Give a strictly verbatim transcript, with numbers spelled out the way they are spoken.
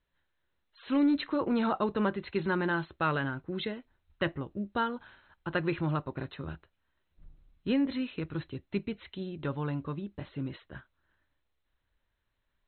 Sluníčko u něho automaticky znamená spálená kůže, teplo úpal a tak bych mohla pokračovat. Jindřich je prostě typický dovolenkový pesimista.